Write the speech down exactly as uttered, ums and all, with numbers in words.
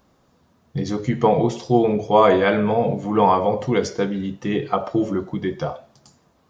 Les occupants austro-hongrois et allemands, voulant avant tout la stabilité, approuvent le coup d'État.